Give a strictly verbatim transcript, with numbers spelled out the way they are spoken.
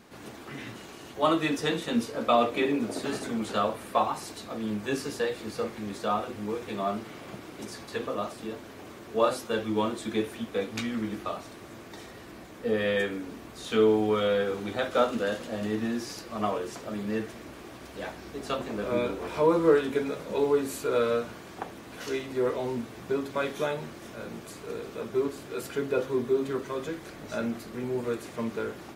One of the intentions about getting the test tools out fast, I mean this is actually something we started working on in September last year, was that we wanted to get feedback really, really fast. Um, so uh, we have gotten that, and it is on our list. I mean, it, yeah, it's something that. Uh, we however, you can always uh, create your own build pipeline and uh, build a script that will build your project and remove it from there.